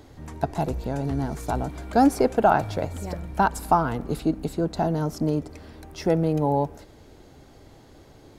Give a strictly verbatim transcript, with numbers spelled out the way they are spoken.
a pedicure in a nail salon. Go and see a podiatrist. Yeah. That's fine if you if your toenails need trimming or